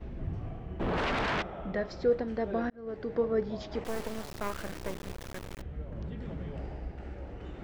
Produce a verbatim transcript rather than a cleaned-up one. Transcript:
Да все там добавила тупо водички, поэтому сахар стоит.